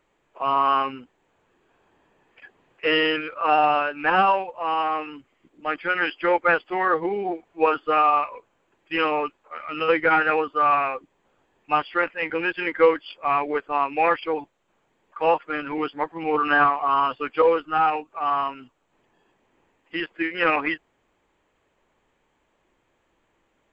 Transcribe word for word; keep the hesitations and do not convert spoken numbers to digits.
Um, and uh, now um, my trainer is Joe Pastor, who was, uh, you know, another guy that was uh, my strength and conditioning coach uh, with uh, Marshall Kaufman, who is my promoter now. Uh, so Joe is now, um, he's, the, you know, he's